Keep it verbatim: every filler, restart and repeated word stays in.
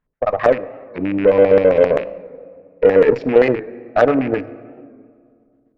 على حاجة ال- آه، اسمه ايه؟ انا